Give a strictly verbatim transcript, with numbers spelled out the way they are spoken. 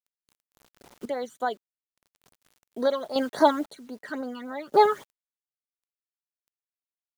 there's, like, little income to be coming in right now.